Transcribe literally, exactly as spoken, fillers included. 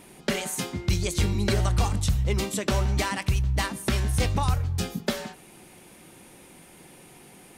Tres dies i un milió d'acords en un segon i ara crida sense por.